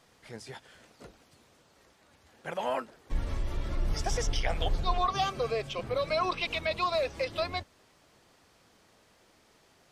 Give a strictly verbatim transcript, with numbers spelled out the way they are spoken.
Perdón. ¿Estás esquiando? Snowboardeando, de hecho, pero me urge que me ayudes. Estoy metido.